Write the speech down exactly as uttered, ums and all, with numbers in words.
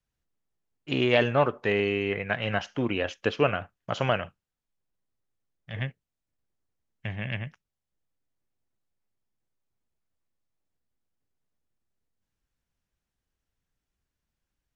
Y al norte, en, en Asturias, ¿te suena? Más o menos. Ujú, ujú, ujú.